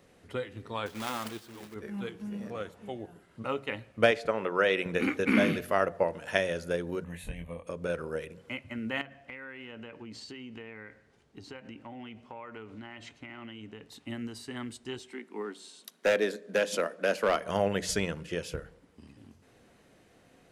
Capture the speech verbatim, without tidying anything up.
Protection class nine, this is gonna be protection class four. Okay. Based on the rating that the Bailey Fire Department has, they would receive a, a better rating. And, and that area that we see there, is that the only part of Nash County that's in the Sims district, or is that is that's right? That's right. Only Sims, yes, sir.